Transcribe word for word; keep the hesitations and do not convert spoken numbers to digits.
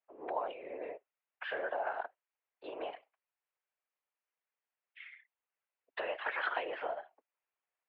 我与之的一面。对，它是黑色的。